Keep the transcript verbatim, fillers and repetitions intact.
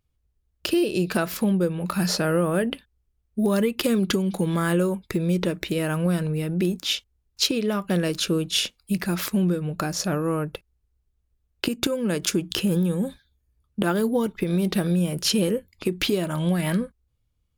Ki i Kafumbi Mukasa road, wot ikem tung kumalo pi mita pyerangwen wiye abic ci ilokke lacuc i Kafumbi Mukasa road. Ki tung lacuc kenyo, dok iwot pi mita mia acel ki pyerangwen